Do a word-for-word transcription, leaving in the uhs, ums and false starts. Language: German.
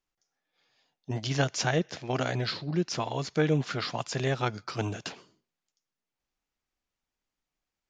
In dieser Zeit wurde eine Schule zur Ausbildung für schwarze Lehrer gegründet.